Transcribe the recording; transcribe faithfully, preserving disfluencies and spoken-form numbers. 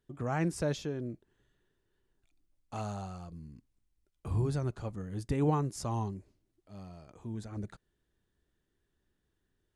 Grind Session. Um, who was on the cover? It was Daewon Song. Uh, who was on the. Co-